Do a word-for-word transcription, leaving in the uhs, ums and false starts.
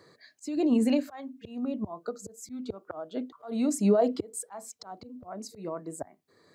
So you can easily find pre-made mockups that suit your project or use U I kits as starting points for your design.